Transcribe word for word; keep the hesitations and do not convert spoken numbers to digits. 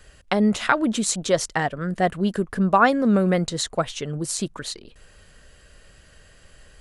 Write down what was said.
And how would you suggest, Adam, that we could combine the momentous question with secrecy?